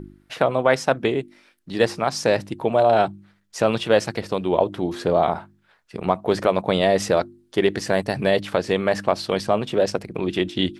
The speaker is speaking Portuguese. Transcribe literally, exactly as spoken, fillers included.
que ela não vai saber direcionar certo. E como ela, se ela não tiver essa questão do auto, sei lá, uma coisa que ela não conhece, ela querer pesquisar na internet, fazer mesclações, se ela não tiver essa tecnologia de